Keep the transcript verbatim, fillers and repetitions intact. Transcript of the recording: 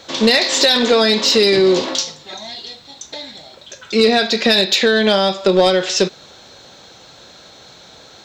Next, I'm going to, you have to kind of turn off the water supply.